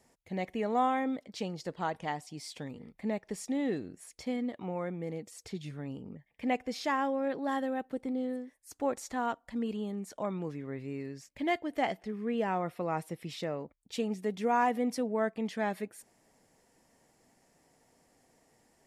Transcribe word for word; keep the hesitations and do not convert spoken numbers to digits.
Connect the alarm, change the podcast you stream. Connect the snooze, ten more minutes to dream. Connect the shower, lather up with the news, sports talk, comedians, or movie reviews. Connect with that three-hour philosophy show. Change the drive into work and traffic.